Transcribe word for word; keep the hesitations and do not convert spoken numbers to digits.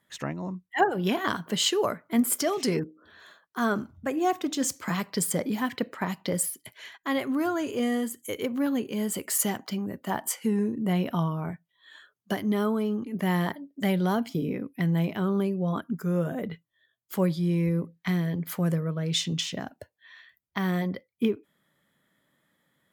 strangle them? Oh, yeah, for sure, and still do. Um, but you have to just practice it. You have to practice, and it really is. It really is accepting that that's who they are, but knowing that they love you and they only want good for you and for the relationship. And it